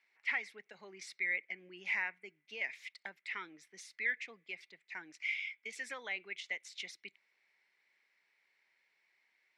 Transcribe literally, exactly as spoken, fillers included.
baptized with the Holy Spirit, and we have the gift of tongues, the spiritual gift of tongues. This is a language that's just between